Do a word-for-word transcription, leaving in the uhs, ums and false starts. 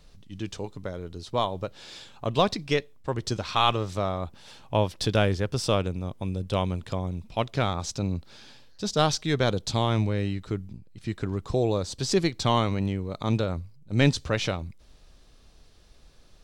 you do talk about it as well. But I'd like to get probably to the heart of uh, of today's episode in the, on the Diamond Kind podcast, and just ask you about a time where you could, if you could recall a specific time when you were under immense pressure